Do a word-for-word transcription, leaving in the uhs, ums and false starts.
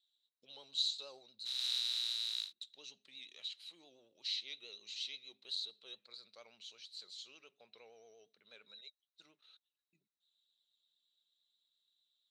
uma moção de depois o acho que foi o, o Chega, o Chega e o P C P apresentaram moções de censura contra o primeiro-ministro.